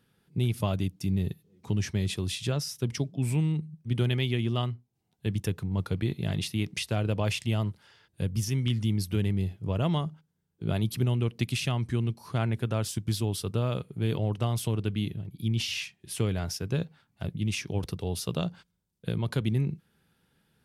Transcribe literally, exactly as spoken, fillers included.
ne ifade ettiğini konuşmaya çalışacağız. Tabii çok uzun bir döneme yayılan bir takım Maccabi. Yani işte yetmişlerde başlayan bizim bildiğimiz dönemi var ama yani iki bin on dörtteki şampiyonluk her ne kadar sürpriz olsa da ve oradan sonra da bir yani iniş söylense de, yani iniş ortada olsa da Maccabi'nin